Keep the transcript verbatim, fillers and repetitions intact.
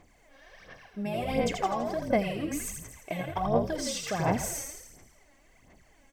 manage all the things and all the stress